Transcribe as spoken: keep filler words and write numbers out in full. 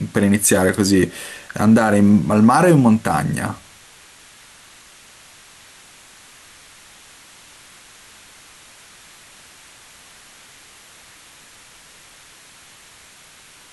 per iniziare così, andare in- al mare o in montagna?